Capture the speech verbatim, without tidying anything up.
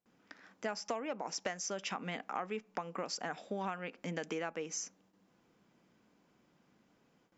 There are stories about Spencer Chapman, Ariff Bongso, and Ho Han Ying in the database.